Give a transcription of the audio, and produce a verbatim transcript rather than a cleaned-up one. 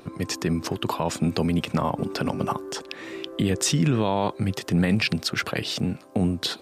mit dem Fotografen Dominique Nah unternommen hat. Ihr Ziel war, mit den Menschen zu sprechen und